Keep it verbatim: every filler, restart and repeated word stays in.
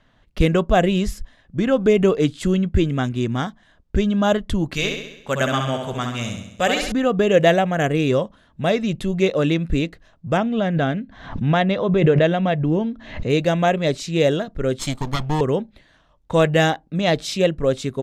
Kendo Paris biro bedo e chuny piny mangima, piny mar tuke koda mamoko mang'eny. Paris biro bedo dala mar ariyo ma idhi tuge Olympic bang' London mane obedo dala maduong' e higa mar mia achiel prochiko gaboro koda mia achiel prochiko